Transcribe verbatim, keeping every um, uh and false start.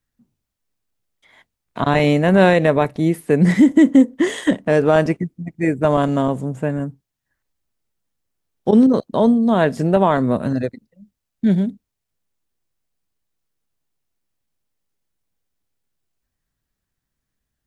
Aynen öyle, bak iyisin. Evet, bence kesinlikle izlemen lazım senin. Onun, onun haricinde var mı önerebileceğin? Hı hı.